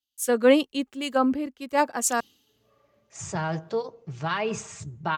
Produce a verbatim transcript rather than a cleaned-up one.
सगळीं इतली गंभीर कित्याक आसात? Salto vai